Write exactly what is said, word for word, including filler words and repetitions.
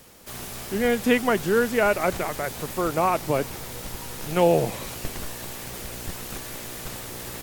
You're going to take my jersey? I, I, I prefer not, but no.